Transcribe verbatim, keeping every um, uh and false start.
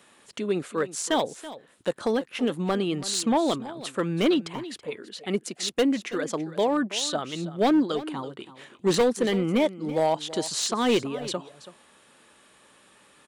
doing for itself, the collection of money in small amounts from many taxpayers and its expenditure as a large sum in one locality results in a net loss to society as a whole.